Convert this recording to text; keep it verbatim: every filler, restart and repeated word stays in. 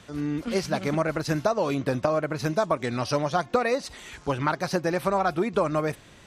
es la que hemos representado o intentado representar porque no somos actores, pues marcas el teléfono gratuito nueve